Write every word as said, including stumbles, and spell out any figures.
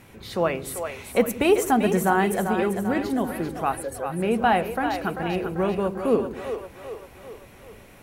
Choice. It's based on the designs of the original food processor made by a French company, Robocoupe.